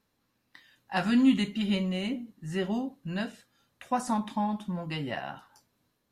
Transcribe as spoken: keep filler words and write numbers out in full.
Avenue des Pyrénées, zéro neuf, trois cent trente Montgaillard